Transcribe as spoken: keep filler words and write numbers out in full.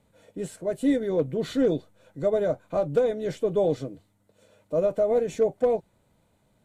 и, схватив его, душил, говоря: «Отдай мне, что должен». Тогда товарищ упал